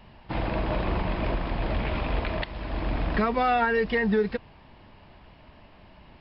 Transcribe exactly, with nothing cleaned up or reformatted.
Come on, you can do it.